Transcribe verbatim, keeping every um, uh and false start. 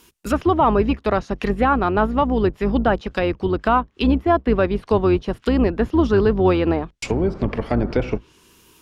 За словами Віктора Шакірзяна, назва вулиці Гудачика і Кулика – ініціатива військової частини, де служили воїни. Лист на прохання те, щоб